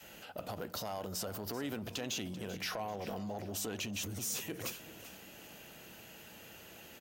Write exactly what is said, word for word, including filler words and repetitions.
a public cloud and so forth, or even potentially, you know, trial it on multiple search engines.